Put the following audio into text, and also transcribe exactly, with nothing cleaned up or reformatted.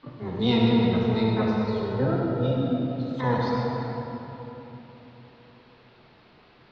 Bien, las lenguas Suzhou y Xhosa.